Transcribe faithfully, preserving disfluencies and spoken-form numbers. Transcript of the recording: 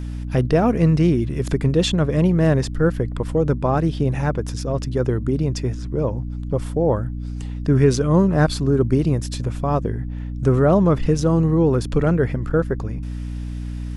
I doubt indeed if the condition of any man is perfect before the body he inhabits is altogether obedient to his will, before, through his own absolute obedience to the Father, the realm of his own rule is put under him perfectly.